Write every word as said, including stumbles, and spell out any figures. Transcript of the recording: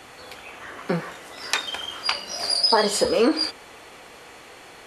Mm. Parsley.